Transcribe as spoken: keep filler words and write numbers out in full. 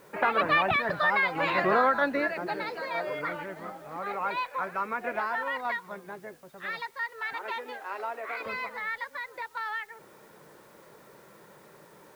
రారు